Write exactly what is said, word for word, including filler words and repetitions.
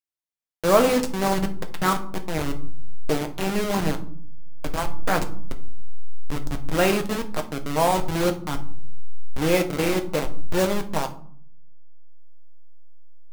The earliest known account of him or anyone else without presence was the blazing of the Lord's Wood Hunt, where it lived at Willing Park.